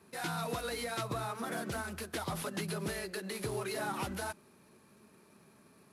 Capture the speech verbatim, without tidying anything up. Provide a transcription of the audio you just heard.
يا ولا يابا مردان كعفة ديقة ميقا ديقة وريا عدان